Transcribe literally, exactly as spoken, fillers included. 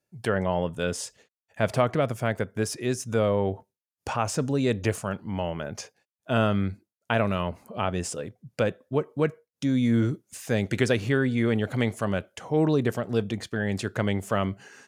during all of this have talked about the fact that this is, though, possibly a different moment. Um, I don't know, obviously, but what what do you think? Because I hear you, and you're coming from a totally different lived experience. You're coming from